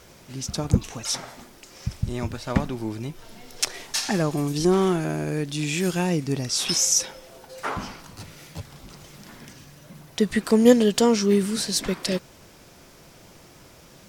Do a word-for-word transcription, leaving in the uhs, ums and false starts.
L'histoire d'un poisson. Et on peut savoir d'où vous venez ? Alors on vient euh, du Jura et de la Suisse. Depuis combien de temps jouez-vous ce spectacle ?